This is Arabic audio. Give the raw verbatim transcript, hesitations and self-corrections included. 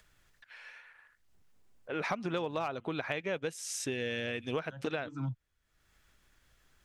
الحمد لله والله على كل حاجه، بس آه، ان الواحد طلع.